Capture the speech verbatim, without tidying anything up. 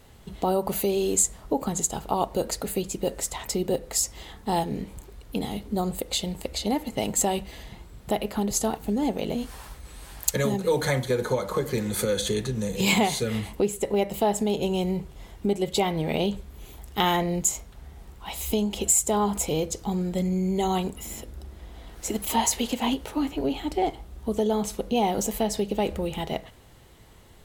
biographies, all kinds of stuff, art books, graffiti books, tattoo books, um, you know, non-fiction, fiction, everything. So that it kind of started from there, really. And it all, um, all came together quite quickly in the first year, didn't it? it yeah. Was, um... we, st- we had the first meeting in middle of January, and I think it started on the ninth. Was it the first week of April, I think we had it? Or the last... Yeah, it was the first week of April we had it.